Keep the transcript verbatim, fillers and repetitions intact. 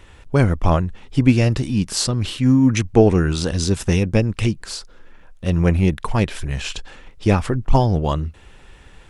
Whereupon he began to eat some huge boulders as if they had been cakes, and when he had quite finished, he offered Paul one.